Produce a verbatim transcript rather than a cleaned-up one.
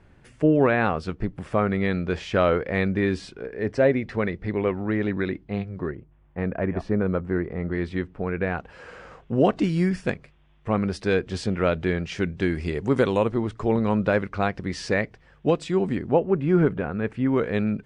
four hours of people phoning in this show, and there's it's eighty twenty. People are really, really angry, and eighty percent yep. of them are very angry, as you've pointed out. What do you think Prime Minister Jacinda Ardern should do here? We've had a lot of people calling on David Clark to be sacked. What's your view? What would you have done if you were in